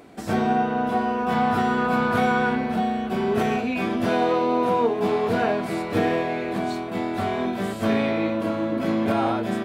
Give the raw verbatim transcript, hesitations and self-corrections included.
Leave no less days to sing God's